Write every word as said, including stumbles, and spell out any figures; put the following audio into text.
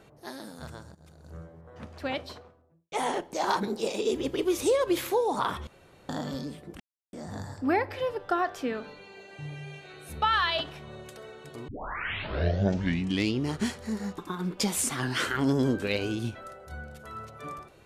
Twitch? Uh, um, it, it was here before. Uh, uh... Where could it have got to? Spike! Oh, Lena, I'm just so hungry.